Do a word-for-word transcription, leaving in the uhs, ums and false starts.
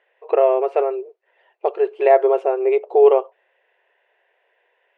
فقرة مثلًا فقرة لعب مثلًا نجيب كورة.